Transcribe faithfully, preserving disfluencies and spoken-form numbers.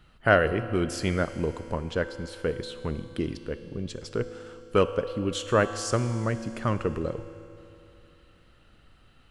Harry, who had seen that look upon Jackson's face when he gazed back at Winchester, felt that he would strike some mighty counter-blow.